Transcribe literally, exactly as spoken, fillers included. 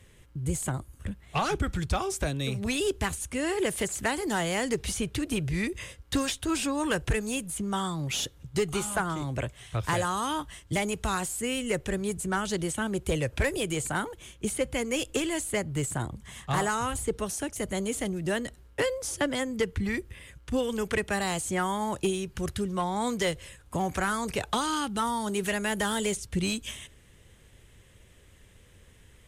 décembre. Ah, un peu plus tard cette année? Oui, parce que le Festival de Noël, depuis ses tout débuts, touche toujours le premier dimanche de décembre. Ah, okay. Alors, l'année passée, le premier dimanche de décembre était le premier décembre et cette année est le sept décembre. Ah. Alors, c'est pour ça que cette année, ça nous donne une semaine de plus pour nos préparations et pour tout le monde comprendre que, ah bon, on est vraiment dans l'esprit